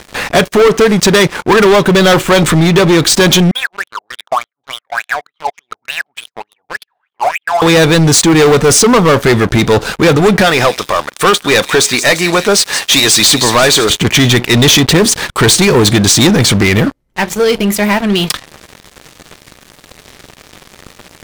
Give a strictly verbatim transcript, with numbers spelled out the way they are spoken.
At four thirty today, we're going to welcome in our friend from U W Extension. We have in the studio with us some of our favorite people. We have the Wood County Health Department. First, we have Christy Egge with us. She is the Supervisor of Strategic Initiatives. Christy, always good to see you. Thanks for being here. Absolutely. Thanks for having me.